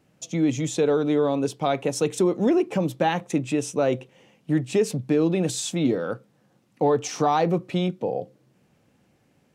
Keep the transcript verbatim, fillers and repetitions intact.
you, as you said earlier on this podcast. Like, so it really comes back to just like, you're just building a sphere or a tribe of people